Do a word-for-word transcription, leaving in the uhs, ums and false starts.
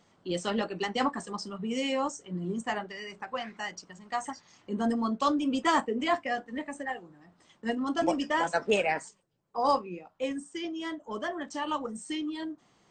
Y eso es lo que planteamos, que hacemos unos videos en el Instagram de esta cuenta, de Chicas en Casa, en donde un montón de invitadas, tendrías que, tendrías que hacer alguna, ¿eh? Donde un montón de invitadas, cuando quieras, obvio, enseñan o dan una charla o enseñan